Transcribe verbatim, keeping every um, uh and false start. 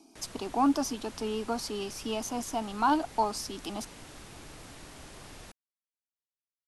Preguntas y yo te digo si, si es ese animal o si tienes